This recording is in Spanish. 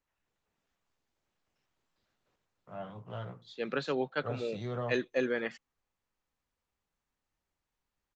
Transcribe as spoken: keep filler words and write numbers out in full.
Claro, claro. Siempre se busca Pero como sí, bro. el, el beneficio.